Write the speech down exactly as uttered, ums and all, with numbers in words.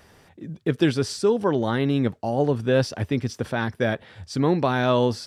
if there's a silver lining of all of this, I think it's the fact that Simone Biles